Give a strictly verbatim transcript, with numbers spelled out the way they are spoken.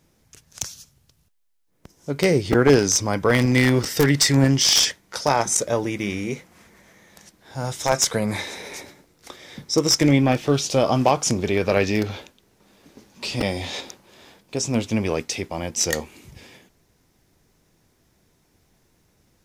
Okay, here it is, my brand new thirty-two inch class L E D uh, flat screen. So this is going to be my first uh, unboxing video that I do. Okay, I'm guessing there's going to be like tape on it, so